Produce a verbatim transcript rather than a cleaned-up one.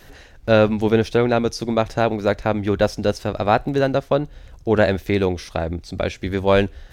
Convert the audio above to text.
ähm, wo wir eine Stellungnahme zugemacht haben und gesagt haben, jo, das und das erwarten wir dann davon. Oder Empfehlungen schreiben. Zum Beispiel, wir wollen